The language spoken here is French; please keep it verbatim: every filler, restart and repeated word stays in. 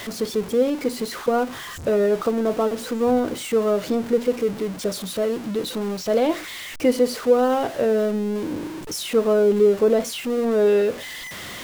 en société, que ce soit, euh, comme on en parle souvent, sur euh, rien que le fait que de dire son, sal- de son salaire, que ce soit euh, sur euh, les relations... Euh,